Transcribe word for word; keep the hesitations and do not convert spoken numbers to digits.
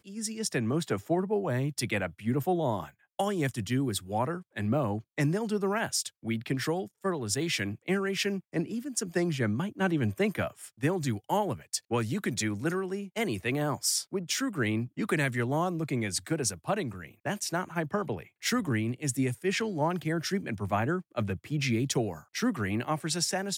easiest and most affordable way to get a beautiful lawn. All you have to do is water and mow, and they'll do the rest. Weed control, fertilization, aeration, and even some things you might not even think of. They'll do all of it, while you can do literally anything else. With TruGreen, you can have your lawn looking as good as a putting green. That's not hyperbole. TruGreen is the official lawn care treatment provider of the P G A Tour. TruGreen offers a satisfying